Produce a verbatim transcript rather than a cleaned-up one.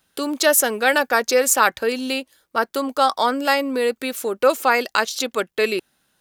तुमच्या संगणकाचेर सांठयल्ली वा तुमकां ऑनलायन मेळपी फोटो फायल आसची पडटली.